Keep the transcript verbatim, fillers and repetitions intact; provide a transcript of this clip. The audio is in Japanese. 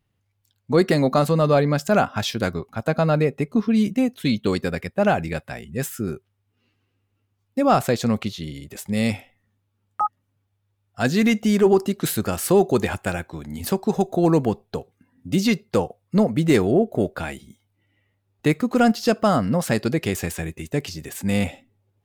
ご意見ご感想などありましたら、ハッシュタグ、カタカナでテクフリでツイートをいただけたらありがたいです。では、最初の記事ですね。アジリティロボティクスが倉庫で働く二足歩行ロボット、ディジットのビデオを公開。テッククランチジャパンのサイトで掲載されていた記事ですね。